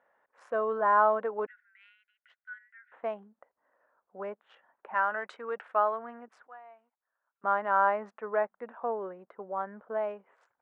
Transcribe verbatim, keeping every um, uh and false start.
so loud it would have made each thunder faint, which, counter to it following its way, mine eyes directed wholly to one place.